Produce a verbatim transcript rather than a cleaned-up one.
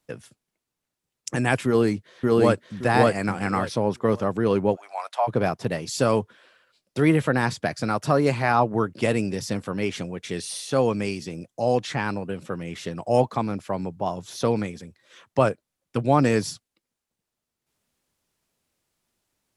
And that's really, really what that what, and, and our soul's growth are really what we want to talk about today. So three different aspects, and I'll tell you how we're getting this information, which is so amazing, all channeled information, all coming from above. So amazing. But the one is